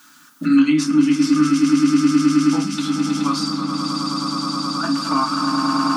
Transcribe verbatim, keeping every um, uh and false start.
Ein riesen, riesen Punkt, was einfach